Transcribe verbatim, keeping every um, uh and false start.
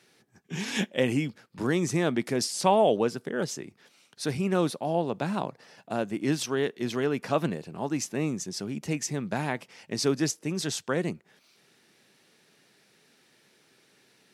And he brings him because Saul was a Pharisee. So he knows all about uh, the Israel, Israeli covenant and all these things. And so he takes him back. And so just things are spreading.